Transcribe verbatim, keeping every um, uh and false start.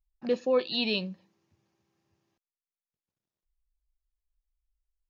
before eating.